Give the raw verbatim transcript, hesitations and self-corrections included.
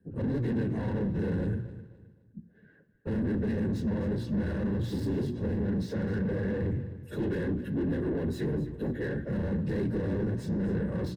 I'm looking at all of the under bands, Modest Mouse is playing on Saturday. Cool band, would never want to see them, don't care. Uh, Dayglow, that's another awesome.